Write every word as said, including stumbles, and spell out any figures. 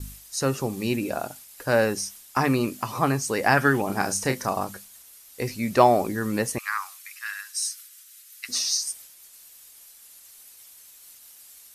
social media, because, I mean, honestly, everyone has TikTok. If you don't, you're missing out, because it's just